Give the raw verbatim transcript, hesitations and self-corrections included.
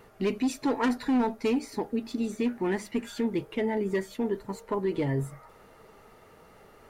Les pistons instrumentés sont utilisés pour l'inspection des canalisations de transport de gaz.